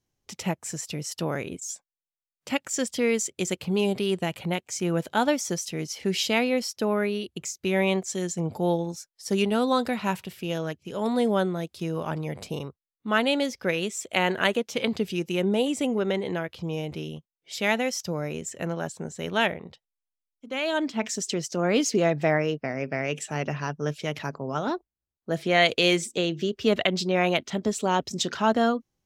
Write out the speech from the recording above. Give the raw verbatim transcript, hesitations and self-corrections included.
to Tech Sisters Stories. Tech Sisters is a community that connects you with other sisters who share your story, experiences, and goals, so you no longer have to feel like the only one like you on your team. My name is Grace, and I get to interview the amazing women in our community, share their stories and the lessons they learned. Today on Tech Sisters Stories, we are very, very, very excited to have Lifya Kagawala. Lifya is a V P of Engineering at Tempest Labs in Chicago,